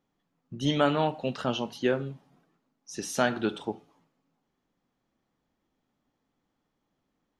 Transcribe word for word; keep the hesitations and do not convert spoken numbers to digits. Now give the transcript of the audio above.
Dix manants contre un gentilhomme, c'est cinq de trop.